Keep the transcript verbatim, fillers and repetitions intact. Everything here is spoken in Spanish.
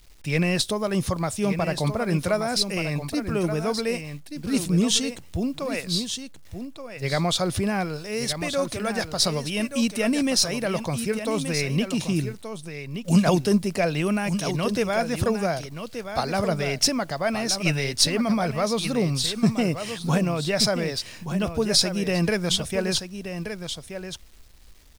Tienes toda la información para comprar entradas en w w w punto riff music punto es. Llegamos al final. Espero que lo hayas pasado bien y te animes a ir a los conciertos de Nicky Hill. Una auténtica leona que no te va a defraudar. Palabra de Chema Cabanes y de Chema Malvados Drums. Bueno, ya sabes, nos puedes seguir en redes sociales